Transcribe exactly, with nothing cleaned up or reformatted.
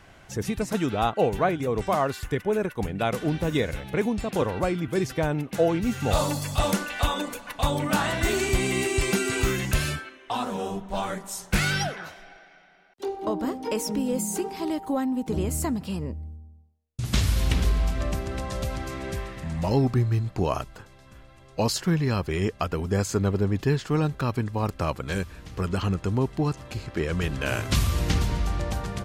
¿Necesitas ayuda? O'Reilly Auto Parts te puede recomendar un taller. Pregunta por O'Reilly Veriscan hoy mismo. Oh, oh, oh, O'Reilly Auto Parts. ඔබ S B S Sinhala කුවන් විදුලිය සමගින් මෞබිමින් පුවත්. ඔස්ට්‍රේලියාවේ අද උදෑසන නවද විට ශ්‍රී ලංකාවෙන් වාර්තා වන ප්‍රධානතම පුවත් කිහිපය මෙන්න.